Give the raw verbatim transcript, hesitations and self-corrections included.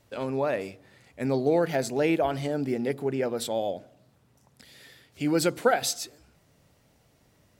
his own way, and the Lord has laid on him the iniquity of us all. He was oppressed,